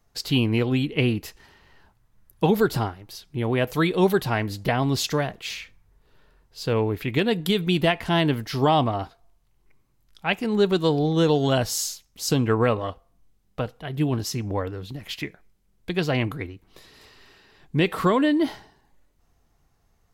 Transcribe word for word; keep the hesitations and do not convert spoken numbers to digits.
sixteen, the Elite Eight, overtimes. You know, we had three overtimes down the stretch. So if you're going to give me that kind of drama, I can live with a little less Cinderella, but I do want to see more of those next year because I am greedy. Mick Cronin